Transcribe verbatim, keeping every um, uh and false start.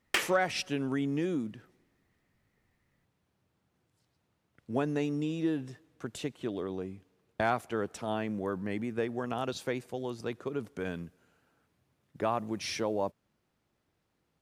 refreshed and renewed when they needed, particularly after a time where maybe they were not as faithful as they could have been. God would show up